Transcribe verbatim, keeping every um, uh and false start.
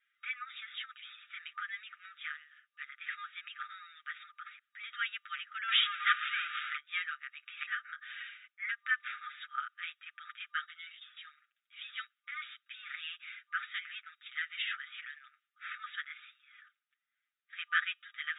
dénonciation du système économique mondial. La défense des migrants en passant par ses plaidoyers pour l'écologie, la paix et le dialogue avec l'islam, le pape François a été porté par une vision, vision inspirée par celui dont il avait choisi le nom, François d'Assise. Réparer toute la